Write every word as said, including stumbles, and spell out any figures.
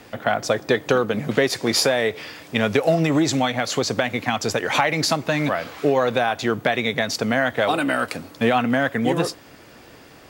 Democrats like Dick Durbin, who basically say, you know, the only reason why you have Swiss bank accounts is that you're hiding something, right, or that you're betting against America. Un-American. The un-American. Well, this